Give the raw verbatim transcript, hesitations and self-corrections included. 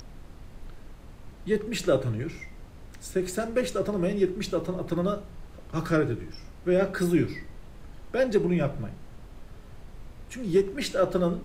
yetmiş ile atanıyor. seksen beş ile atanamayan yetmiş ile atan, atanana hakaret ediyor. Veya kızıyor. Bence bunu yapmayın. Çünkü yetmiş ile atanan